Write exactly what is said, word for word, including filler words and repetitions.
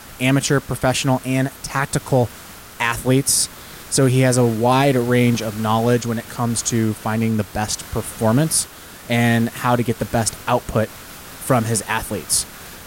amateur, professional, and tactical athletes. So he has a wide range of knowledge when it comes to finding the best performance and how to get the best output from his athletes.